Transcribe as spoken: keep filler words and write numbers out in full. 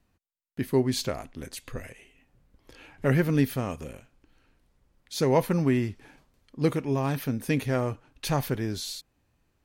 Before we start, let's pray. Our Heavenly Father, so often we look at life and think how tough it is,